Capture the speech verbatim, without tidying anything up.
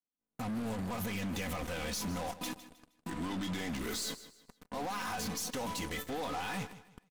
A more worthy endeavor there is not. It will be dangerous. Well, that hasn't stopped you before, eh?